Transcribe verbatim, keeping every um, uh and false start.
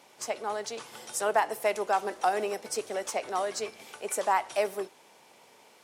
technology. It's not about the federal government owning a particular technology. It's about every